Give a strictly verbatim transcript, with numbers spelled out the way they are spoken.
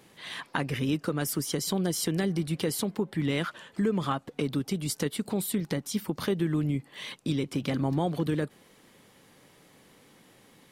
Agréé comme association nationale d'éducation populaire, le M R A P est doté du statut consultatif auprès de l'ONU. Il est également membre de la